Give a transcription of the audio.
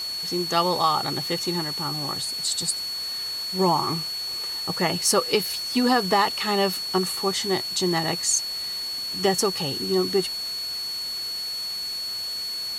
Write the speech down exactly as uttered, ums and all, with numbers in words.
I've seen double odd on a fifteen hundred pound horse. It's just wrong. Okay, so if you have that kind of unfortunate genetics, that's okay. You know, but